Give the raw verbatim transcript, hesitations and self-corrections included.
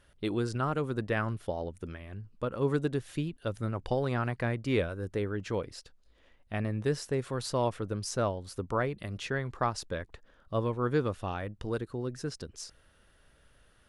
It was not over the downfall of the man, but over the defeat of the Napoleonic idea that they rejoiced, and in this they foresaw for themselves the bright and cheering prospect of a revivified political existence.